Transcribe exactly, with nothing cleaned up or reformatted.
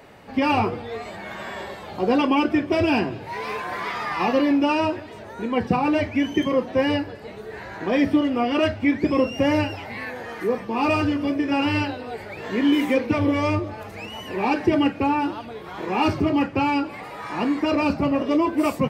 ಕ್ಯಾ ಅದೆಲ್ಲ ಮಾಡ್ತಿರ್ತಾನೆ. ಅದರಿಂದ ನಿಮ್ಮ ಶಾಲೆ ಕೀರ್ತಿ ಬರುತ್ತೆ, ಮೈಸೂರು ನಗರ ಕೀರ್ತಿ ಬರುತ್ತೆ. ಇವತ್ತು ಮಹಾರಾಜರು ಬಂದಿದ್ದಾರೆ, ಇಲ್ಲಿ ಗೆದ್ದವರು ರಾಜ್ಯ ಮಟ್ಟ, ರಾಷ್ಟ್ರ ಮಟ್ಟ, ಅಂತಾರಾಷ್ಟ್ರ ಮಟ್ಟದಲ್ಲೂ ಕೂಡ